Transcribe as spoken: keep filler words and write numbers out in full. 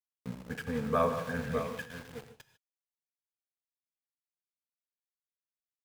between love and hate.